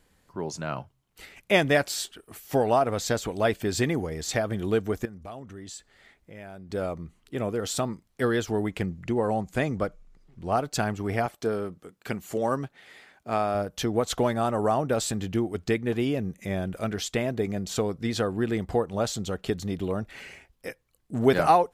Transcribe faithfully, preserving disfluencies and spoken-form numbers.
rules now. And that's, for a lot of us, that's what life is anyway, is having to live within boundaries. And, um, you know, there are some areas where we can do our own thing, but a lot of times we have to conform uh, to what's going on around us and to do it with dignity and, and understanding. And so these are really important lessons our kids need to learn. Without